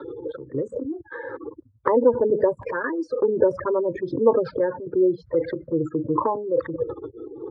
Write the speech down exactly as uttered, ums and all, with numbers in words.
zu belästigen. Einfach damit das klar ist, und das kann man natürlich immer verstärken durch, der kriegt einen gefühlten Kong, der kriegt